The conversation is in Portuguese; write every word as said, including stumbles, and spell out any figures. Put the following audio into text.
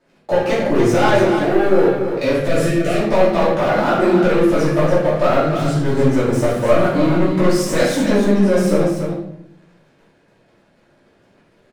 Qualquer coisa, ah, eu vou é, fazer tal, tal, tal parada, e para eu fazer tal, tal, tal parada, eu preciso me organizar dessa forma, e no processo de organização